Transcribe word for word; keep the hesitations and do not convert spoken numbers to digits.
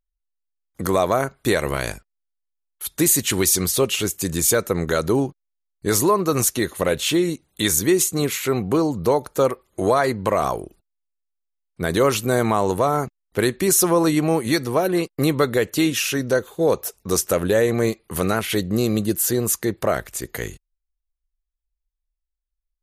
Глава первая. В тысяча восемьсот шестидесятом году из лондонских врачей известнейшим был доктор Уай Брау. Надежная молва приписывала ему едва ли не богатейший доход, доставляемый в наши дни медицинской практикой.